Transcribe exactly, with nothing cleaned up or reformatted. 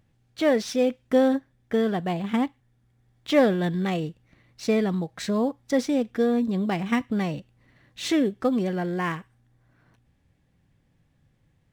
这些歌,歌là bài hát. 这 là này, sẽ là một số. 这些歌, những bài hát này. Sư có nghĩa là là.